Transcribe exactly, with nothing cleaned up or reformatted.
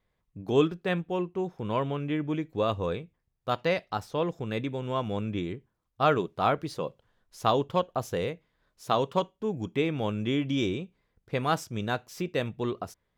gold টেম্পলটো সোণৰ মন্দিৰ বুলি কোৱা হয় তাতে আচল সোণেদি বনোৱা মন্দিৰ আৰু তাৰপিছত ছাউথত আছে ছাউথততো গোটেই মন্দিৰ দিয়েই ফেমাছ মীনাক্ষী টেম্পল আছে